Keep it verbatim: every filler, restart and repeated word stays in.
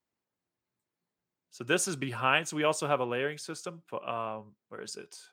So this is behind. So we also have a layering system. Um, where is it?